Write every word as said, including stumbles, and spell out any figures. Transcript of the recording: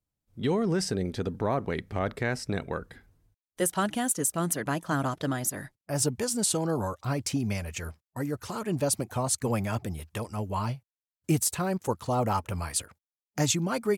You're listening to the Broadway Podcast Network. This podcast is sponsored by Cloud Optimizer. As a business owner or I T manager, are your cloud investment costs going up and you don't know why? It's time for Cloud Optimizer. As you migrate